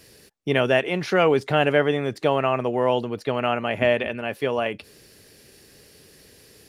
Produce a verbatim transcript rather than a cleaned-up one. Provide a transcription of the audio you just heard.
you know, that intro is kind of everything that's going on in the world and what's going on in my head. And then I feel like